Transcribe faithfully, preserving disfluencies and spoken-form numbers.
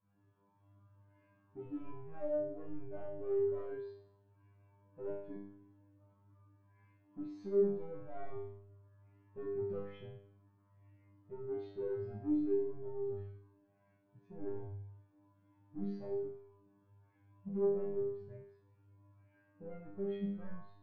We didn't have what we have now, guys. Electric. We still don't have a production in which there is a reasonable amount of material recycled. We don't have all those things. And then the question comes,